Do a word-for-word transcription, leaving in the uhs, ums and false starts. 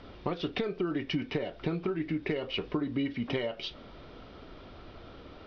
Well, that's a ten thirty-two tap. ten thirty-two taps are pretty beefy taps.